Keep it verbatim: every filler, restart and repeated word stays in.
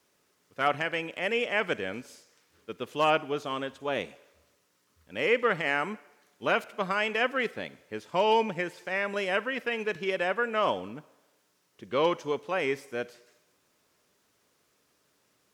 without having any evidence that the flood was on its way. And Abraham left behind everything, his home, his family, everything that he had ever known, to go to a place that